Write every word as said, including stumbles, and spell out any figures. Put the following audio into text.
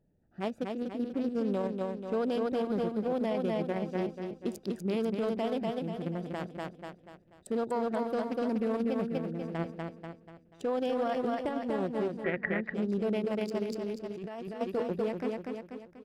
排斥的プリズンの少年党の独房内で被害し、意識不明の状態で発見されました。その後、搬送先の病院で亡くなりました。少年はインターホンを通じて監視に二度連絡し、被害者と脅かし、